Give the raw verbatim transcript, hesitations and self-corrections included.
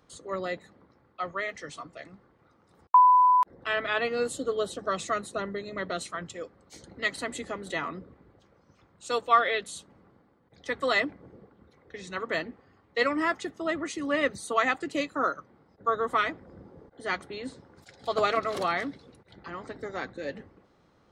or like a ranch or something. I'm adding this to the list of restaurants that I'm bringing my best friend to next time she comes down. So far it's Chick-fil-A, because she's never been. They don't have Chick-fil-A where she lives, so I have to take her. BurgerFi, Zaxby's, although I don't know why. I don't think they're that good.